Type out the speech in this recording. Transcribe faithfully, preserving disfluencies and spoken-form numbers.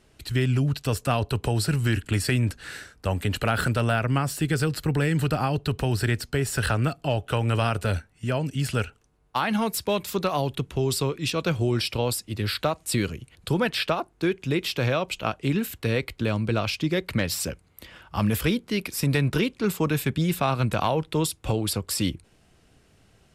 wie laut das die Autoposer wirklich sind. Dank entsprechender Lärmmessungen soll das Problem der Autoposer jetzt besser angegangen werden. Jan Isler. Ein Hotspot der Autoposer ist an der Hohlstrasse in der Stadt Zürich. Darum hat die Stadt dort letzten Herbst an elf Tagen die Lärmbelastungen gemessen. Am Freitag sind ein Drittel der vorbeifahrenden Autos Poser gewesen.